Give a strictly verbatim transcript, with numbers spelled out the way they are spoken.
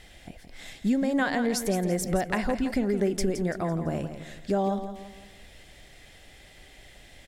You may not understand this, but I hope you can relate to it in your own way. Y'all,